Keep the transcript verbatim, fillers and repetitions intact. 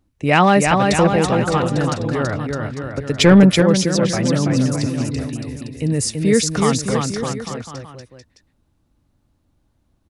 The Allies have a toehold on continental Europe, Europe, but the German forces are by no means defeated. In this fierce conflict,